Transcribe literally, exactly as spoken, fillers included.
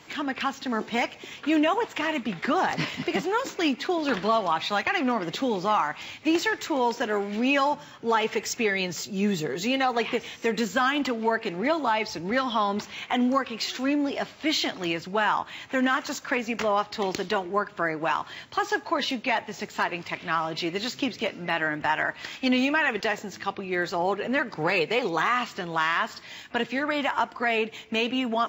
become a customer pick, you know it's got to be good, because mostly tools are blow-offs. You're like, I don't even know where the tools are. These are tools that are real-life experience users. You know, like yes. they're designed to work in real lives and real homes and work extremely efficiently as well. They're not just crazy blow-off tools that don't work very well. Plus, of course, you get this exciting technology that just keeps getting better and better. You know, you might have a Dyson that's a couple years old, and they're great. They last and last. But if you're ready to upgrade, maybe you want